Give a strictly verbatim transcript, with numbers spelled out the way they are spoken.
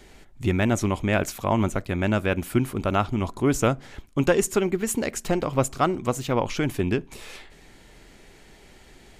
wir Männer so noch mehr als Frauen. Man sagt ja, Männer werden fünf und danach nur noch größer. Und da ist zu einem gewissen Extent auch was dran, was ich aber auch schön finde.